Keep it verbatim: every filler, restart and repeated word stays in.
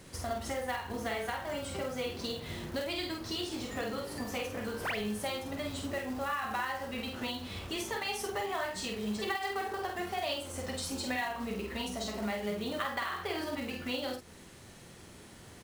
Você não precisa usar exatamente o que eu usei aqui. No vídeo do kit de produtos, com seis produtos para iniciantes, muita gente me perguntou, ah, base ou B B Cream. Isso também é super relativo, gente. E vai de acordo com a tua preferência. Se tu te sentir melhor com B B Cream, se tu achar que é mais levinho, adapta e usa um B B Cream.